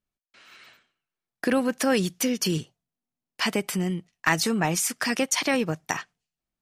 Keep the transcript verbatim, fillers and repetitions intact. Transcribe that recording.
그로부터 이틀 뒤 파데트는 아주 말쑥하게 차려입었다.